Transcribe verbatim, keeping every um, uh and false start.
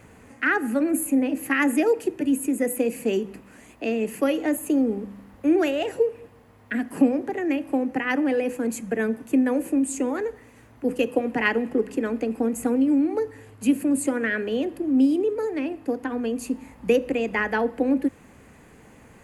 avance, né? Fazer o que precisa ser feito. É, foi, assim, um erro a compra, né? Comprar um elefante branco que não funciona, porque comprar um clube que não tem condição nenhuma de funcionamento, mínima, né? Totalmente depredada ao ponto